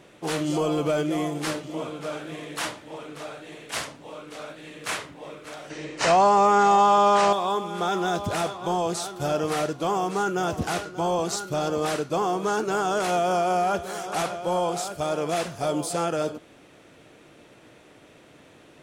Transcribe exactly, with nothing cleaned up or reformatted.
أم البنين دامنت عباس پرور، دامنت عباس پرور، دامنت عباس پرور، همسرت